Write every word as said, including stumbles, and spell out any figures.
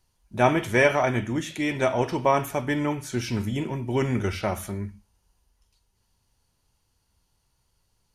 Damit wäre eine durchgehende Autobahnverbindung zwischen Wien und Brünn geschaffen.